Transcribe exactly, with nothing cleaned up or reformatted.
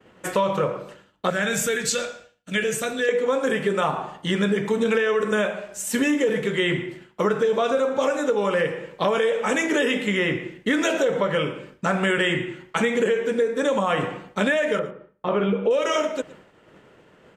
സ്തോത്രം. അതനുസരിച്ച് അങ്ങയുടെ സന്നിധിയിലേക്ക് വന്നിരിക്കുന്ന ഈ നിന്റെ കുഞ്ഞുങ്ങളെ അവിടുന്ന് സ്വീകരിക്കുകയും അവിടുത്തെ വചനം പറഞ്ഞതുപോലെ അവരെ അനുഗ്രഹിക്കുകയും ഇന്നത്തെ പകൽ നന്മയുടെയും അനുഗ്രഹത്തിന്റെ ദിനമായി അനേകർ അവരിൽ ഓരോരുത്തർ